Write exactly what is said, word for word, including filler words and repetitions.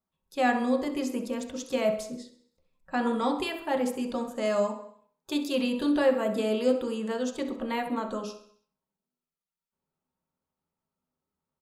και αρνούνται τις δικές τους σκέψεις. Κάνουν ό,τι ευχαριστεί τον Θεό και κηρύττουν το Ευαγγέλιο του ύδατος και του Πνεύματος.